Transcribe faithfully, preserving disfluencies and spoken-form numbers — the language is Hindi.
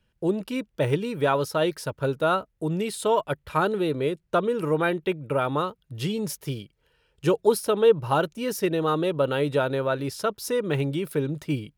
उनकी पहली व्यावसायिक सफलता उन्नीस सौ अट्ठानवे में तमिल रोमांटिक ड्रामा जीन्स थी, जो उस समय भारतीय सिनेमा में बनाई जाने वाली सबसे महंगी फ़िल्म थी।